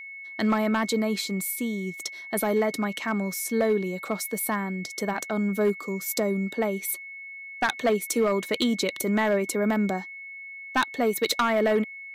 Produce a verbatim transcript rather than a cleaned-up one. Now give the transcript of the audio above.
and my imagination seethed as I led my camel slowly across the sand to that unvocal stone place, that place too old for Egypt and Meroe to remember, that place which I alone